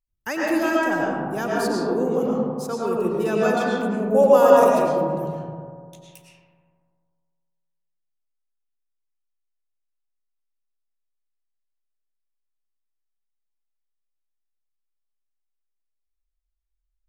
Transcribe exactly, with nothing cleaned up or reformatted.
An kira ta ya fi sau goma saboda ta biya bashin dubu goma da ake binta.